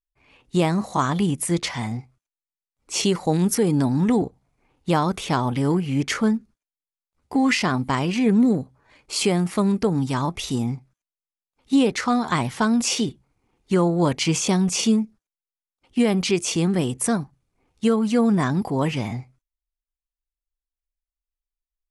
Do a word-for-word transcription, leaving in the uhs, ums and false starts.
言华丽姿陈。起红醉浓露，窈窕流于春。孤赏白日暮，宣风动摇频。夜窗矮芳气，幽卧之相亲。愿至秦尾赠，悠悠南国人。